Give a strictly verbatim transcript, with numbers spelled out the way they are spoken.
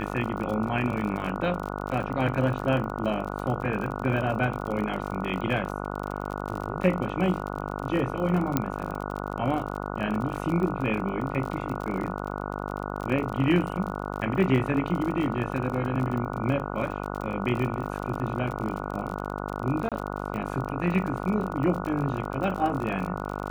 C S gibi online oyunlarda daha çok arkadaşlarla sohbet edip ve beraber oynarsın diye girersin. Tek başıma C S oynamam mesela. Ama yani bu single player bir oyun, tek kişilik bir oyun. Ve giriyorsun. Yani bir de C S'deki gibi değil. C S'de böyle ne bileyim map var. E, belirli stratejiler kuruyorsun falan. Bunda yani strateji kısmı yok denilecek kadar az yani.